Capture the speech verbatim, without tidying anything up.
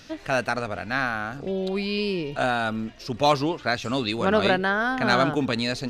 cada tarda a berenar. Ui. Um, suposo, clar, això no ho diuen, bueno, oi? Berenar... Que anava en companyia de,